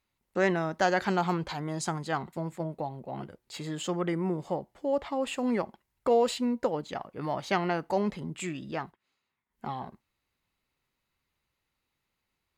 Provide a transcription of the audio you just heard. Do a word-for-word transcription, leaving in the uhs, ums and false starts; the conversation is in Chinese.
所以呢，大家看到他们台面上这样风风光光的，其实说不定幕后波涛汹涌、勾心斗角，有没有像那个宫廷剧一样啊？